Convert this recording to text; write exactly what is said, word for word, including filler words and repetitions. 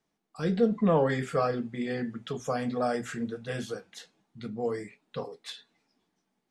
"I don't know if I'll be able to find life in the desert," the boy thought.